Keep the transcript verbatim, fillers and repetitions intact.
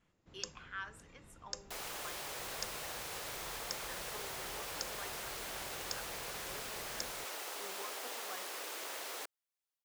it has its own like